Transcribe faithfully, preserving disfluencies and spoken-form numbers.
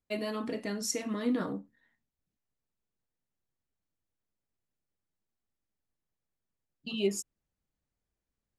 Ainda não pretendo ser mãe, não. Isso.